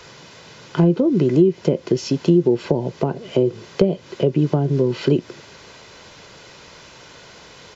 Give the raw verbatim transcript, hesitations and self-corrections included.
I don't believe that the city will fall apart and that everyone will flip.